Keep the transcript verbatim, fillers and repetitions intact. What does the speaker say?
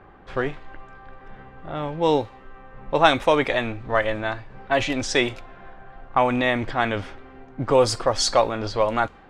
Three. Uh, well, well, hang on, before we get in right in there, as you can see, our name kind of goes across Scotland as well, and that,